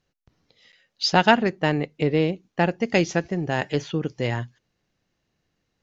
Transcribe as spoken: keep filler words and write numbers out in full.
Sagarretan ere tarteka izaten da ezurtea.